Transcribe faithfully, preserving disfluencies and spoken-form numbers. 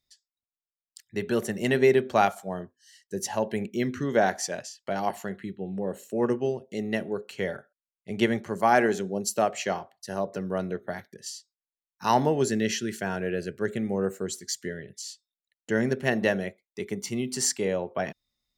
They built an innovative platform that's helping improve access by offering people more affordable in-network care and giving providers a one-stop shop to help them run their practice. Alma was initially founded as a brick-and-mortar first experience. During the pandemic, they continued to scale by